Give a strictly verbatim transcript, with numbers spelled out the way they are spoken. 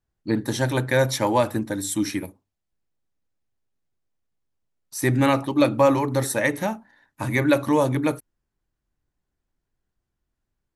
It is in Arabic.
انت شكلك كده اتشوقت انت للسوشي ده. سيبني انا اطلب لك بقى الاوردر ساعتها. هجيب لك رو هجيب لك.